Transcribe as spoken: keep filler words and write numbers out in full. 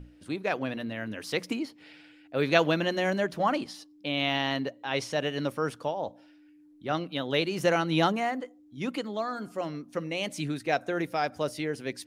We've got women in there in their sixties, and we've got women in there in their twenties. And I said it in the first call. Young, you know, ladies that are on the young end, you can learn from, from Nancy, who's got thirty-five plus years of experience.